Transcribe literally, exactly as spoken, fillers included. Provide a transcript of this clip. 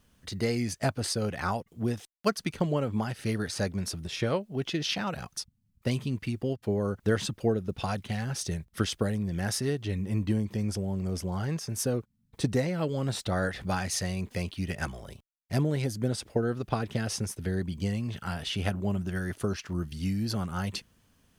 today's episode out with what's become one of my favorite segments of the show, which is shout-outs. Thanking people for their support of the podcast and for spreading the message and, and doing things along those lines. And so today I want to start by saying thank you to Emily. Emily has been a supporter of the podcast since the very beginning. Uh, she had one of the very first reviews on iTunes.